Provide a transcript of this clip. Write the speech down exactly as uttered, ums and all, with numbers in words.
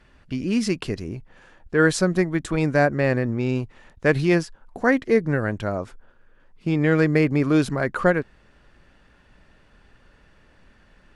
Be easy, Kitty. There is something between that man and me that he is quite ignorant of. He nearly made me lose my credit.